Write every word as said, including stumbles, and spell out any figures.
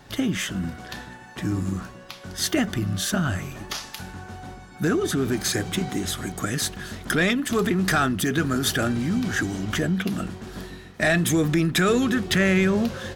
invitation to step inside. Those who have accepted this request claim to have encountered a most unusual gentleman, and to have been told a tale